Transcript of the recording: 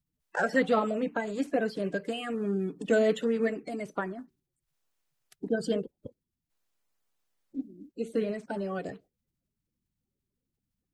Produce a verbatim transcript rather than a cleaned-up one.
O sea, yo amo mi país, pero siento que mm, yo de hecho vivo en, en España. Yo siento que estoy en España ahora.